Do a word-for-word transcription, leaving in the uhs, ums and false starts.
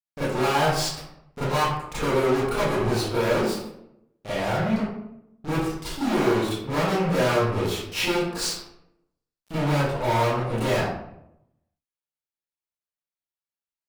At last the Mock Turtle recovered his wares, and, with tears running down his cheeks, he went on again.